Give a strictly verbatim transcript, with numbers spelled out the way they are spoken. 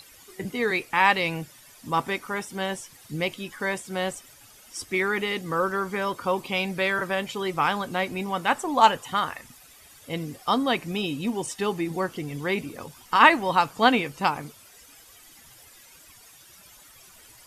in theory, adding Muppet Christmas, Mickey Christmas, Spirited, Murderville, Cocaine Bear eventually, Violent Night, Mean One, that's a lot of time. And unlike me, you will still be working in radio. I will have plenty of time.